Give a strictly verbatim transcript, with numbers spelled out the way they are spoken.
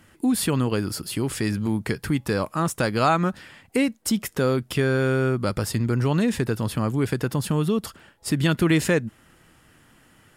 ou sur nos réseaux sociaux, Facebook, Twitter, Instagram et TikTok. Euh, bah, passez une bonne journée, faites attention à vous et faites attention aux autres. C'est bientôt les fêtes.